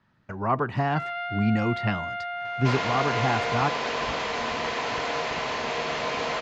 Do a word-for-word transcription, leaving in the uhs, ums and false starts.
At Robert Half, we know talent. Visit robert half dot com.